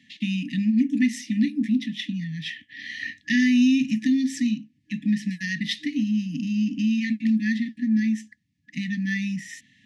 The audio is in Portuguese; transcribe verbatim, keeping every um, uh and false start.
que eu nem comecei, nem vinte eu tinha, acho. Aí, então, assim, eu comecei na área de T I e, e a linguagem era mais, era mais